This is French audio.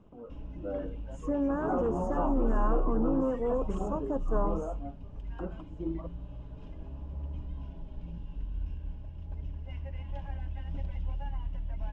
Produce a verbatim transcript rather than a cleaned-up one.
Chemin de Cernunas au numéro cent quatorze.